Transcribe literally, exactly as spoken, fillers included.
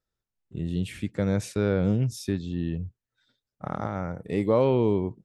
E a gente fica nessa ânsia de. Ah, é igual.